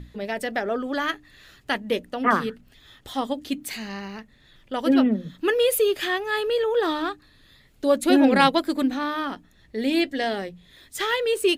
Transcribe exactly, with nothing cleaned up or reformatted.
เหมือนกันจะแบบเรารู้ละแต่เด็กต้องคิดพอเขาคิดช้าเราก็แบบมันมีสี่ขาไงไม่รู้เหรอตัวช่วยของเราก็คือคุณพ่อรีบเลยใช่มีสี่